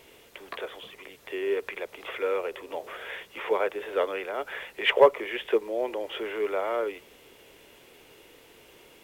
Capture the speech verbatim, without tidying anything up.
toute sa sensibilité, et puis la petite fleur et tout. Non, il faut arrêter ces âneries-là. Et je crois que justement, dans ce jeu-là,